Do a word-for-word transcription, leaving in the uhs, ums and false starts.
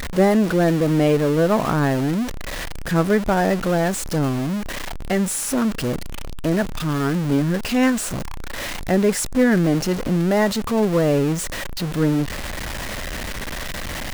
Then Glenda made a little island covered by a glass dome and sunk it in a pond near her castle, and experimented in magical ways to bring